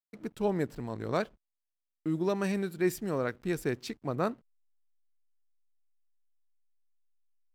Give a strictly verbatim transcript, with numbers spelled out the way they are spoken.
bir tohum yatırımı alıyorlar. Uygulama henüz resmi olarak piyasaya çıkmadan